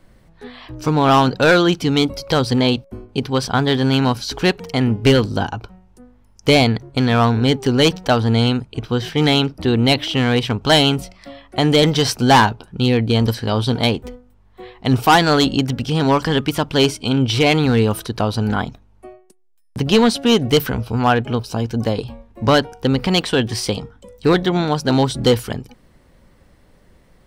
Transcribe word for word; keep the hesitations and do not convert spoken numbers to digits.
From around early to mid two thousand eight, it was under the name of Script and Build Lab. Then, in around mid to late two thousand eight, it was renamed to Next Generation Planes, and then just Lab near the end of two thousand eight. And finally, it became Work at a Pizza Place in January of two thousand nine. The game was pretty different from what it looks like today, but the mechanics were the same. The order room was the most different.